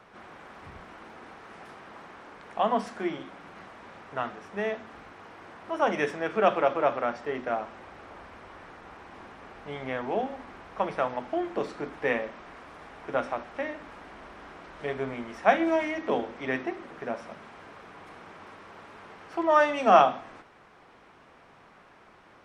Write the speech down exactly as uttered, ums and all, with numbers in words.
あの救いなんですね。まさにですね、ふらふらふらふらしていた人間を神様がポンと救ってくださって、恵みに幸いへと入れてくださる。その歩みが